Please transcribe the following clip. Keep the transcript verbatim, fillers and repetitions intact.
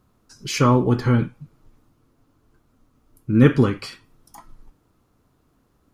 shall return. Niblick.